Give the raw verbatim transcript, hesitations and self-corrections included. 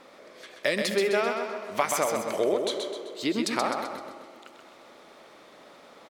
Entweder Wasser und Brot jeden Tag